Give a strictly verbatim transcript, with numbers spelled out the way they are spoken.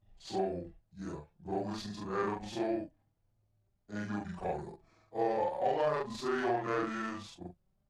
So, yeah, go listen to that episode, and you'll be caught up. Uh, all I have to say on that is,